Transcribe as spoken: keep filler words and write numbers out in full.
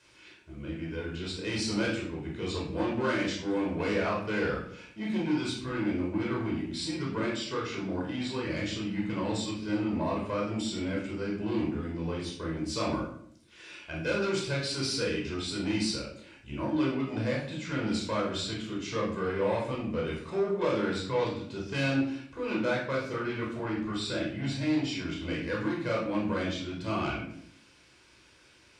And maybe they're just asymmetrical because of one branch growing way out there. You can do this pruning in the winter when you can see the branch structure more easily. Actually, you can also thin and modify them soon after they bloom during the late spring and summer. And then there's Texas sage, or Sinisa. You normally wouldn't have to trim this five or six foot shrub very often, but if cold weather has caused it to thin, prune it back by thirty to forty percent. Use hand shears to make every cut one branch at a time.